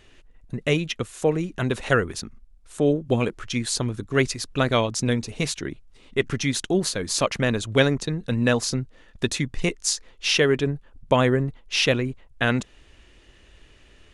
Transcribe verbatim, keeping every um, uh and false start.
An age of folly and of heroism, for, while it produced some of the greatest blackguards known to history, it produced also such men as Wellington and Nelson, the two Pitts, Sheridan, Byron, Shelley, and